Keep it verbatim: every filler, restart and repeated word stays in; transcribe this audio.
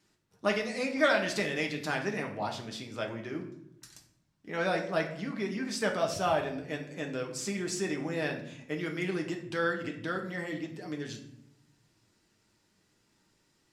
Like, in, you gotta understand, in ancient times, they didn't have washing machines like we do. You know, like, like you could you could step outside in, in, in the Cedar City wind, and you immediately get dirt. You get dirt in your hair. You get, I mean, there's